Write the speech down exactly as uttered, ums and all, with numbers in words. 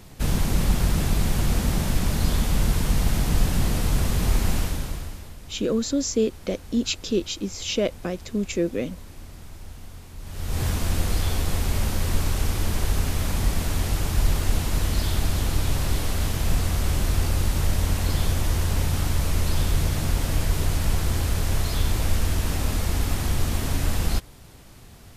She also said that each cage is shared by two children.